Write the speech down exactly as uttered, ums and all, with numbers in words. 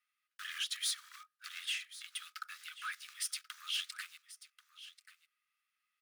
Прежде всего, речь идет о необходимости положить конец.